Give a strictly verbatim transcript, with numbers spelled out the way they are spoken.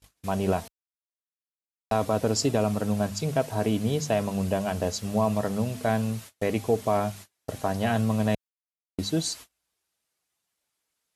Manila. Sahabat Resi, dalam renungan singkat hari ini, saya mengundang Anda semua merenungkan perikopa pertanyaan mengenai Yesus